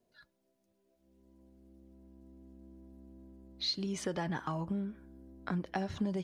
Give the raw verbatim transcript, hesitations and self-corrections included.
Schließe deine Augen und öffne dich